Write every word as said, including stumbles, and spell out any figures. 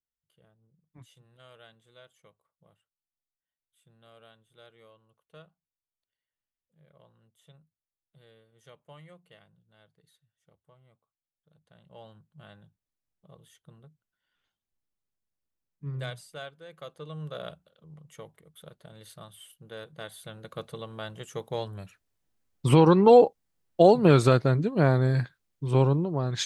Yani Hı. Çinli öğrenciler çok var. Çinli öğrenciler yoğunlukta. E, onun için e, Japon yok yani neredeyse. Japon yok. Zaten ol, yani alışkınlık. Hmm. Derslerde katılım da çok yok zaten. Lisans de, derslerinde katılım bence çok olmuyor. Zorunlu olmuyor zaten değil mi yani? Zorunlu mu? Yani